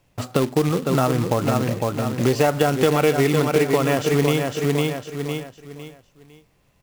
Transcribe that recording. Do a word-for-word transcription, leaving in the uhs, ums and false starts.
वास्तव को नाम इम्पोर्टेंट है। जैसे आप जानते हो हमारे रेल मंत्री कौन है, अश्विनी अश्विनी अश्विनी